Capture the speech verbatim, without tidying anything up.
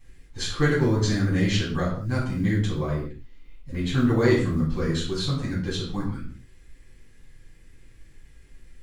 His critical examination brought nothing new to light, and he turned away from the place with something of disappointment.